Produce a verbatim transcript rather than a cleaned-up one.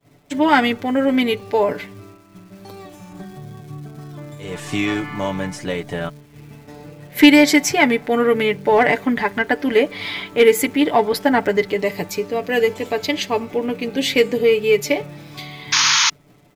আসবো আমি পনেরো মিনিট পর। A few moments later. ফিরে এসেছি আমি পনেরো মিনিট পর। এখন ঢাকনাটা তুলে এই রেসিপির অবস্থান আপনাদেরকে দেখাচ্ছি। তো আপনারা দেখতে পাচ্ছেন সম্পূর্ণ কিন্তু সেদ্ধ হয়ে গিয়েছে।